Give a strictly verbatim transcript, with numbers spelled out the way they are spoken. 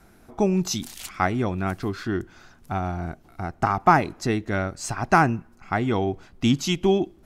攻击，还有呢就是呃呃打败这个撒旦，还有敌基督